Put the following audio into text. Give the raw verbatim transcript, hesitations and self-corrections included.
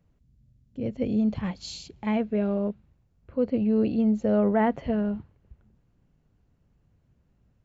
Get in touch. I will put you in the right